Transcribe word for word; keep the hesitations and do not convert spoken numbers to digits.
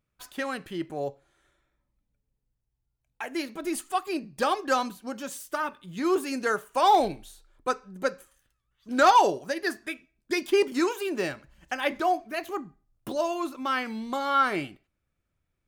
killing people. I, these, but these fucking dum-dums would just stop using their phones. But but no, they just they, they keep using them. And I don't, that's what blows my mind.